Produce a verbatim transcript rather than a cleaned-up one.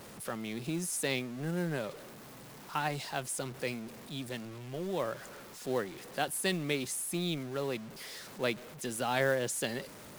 from you. He's saying, no, no, no, I have something even more for you. That sin may seem really like desirous and